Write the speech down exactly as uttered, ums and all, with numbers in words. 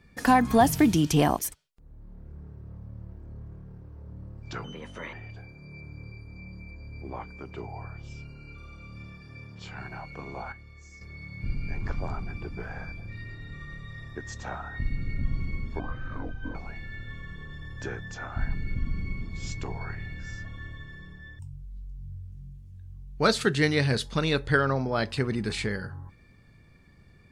Card Plus for details. Don't be afraid. Lock the doors. Turn out the lights. And climb into bed. It's time for a Hillbilly Dead Time Stories. West Virginia has plenty of paranormal activity to share.